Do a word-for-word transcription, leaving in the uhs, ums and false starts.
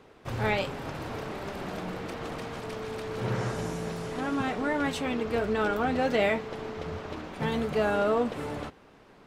Alright. How am I, where am I trying to go? No, I don't want to go there. I'm trying to go